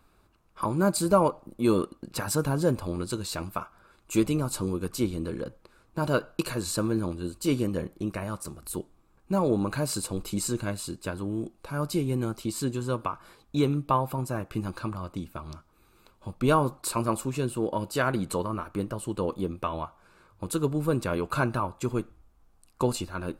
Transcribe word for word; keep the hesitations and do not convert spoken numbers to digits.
好，那直到有假设他认同了这个想法，决定要成为一个戒烟的人，那他一开始身份认同就是戒烟的人应该要怎么做？那我们开始从提示开始，假如他要戒烟呢，提示就是要把烟包放在平常看不到的地方啊，哦，不要常常出现说哦家里走到哪边到处都有烟包啊，哦，这个部分假如有看到就会勾起他的